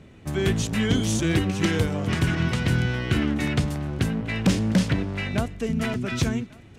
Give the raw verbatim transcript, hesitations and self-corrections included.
It's music, yeah. Nothing ever changed.